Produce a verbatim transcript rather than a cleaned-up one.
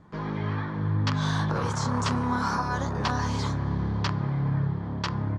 Reach into my heart at night.